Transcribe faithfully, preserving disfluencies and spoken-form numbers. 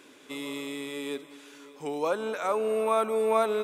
هو الأول والآخر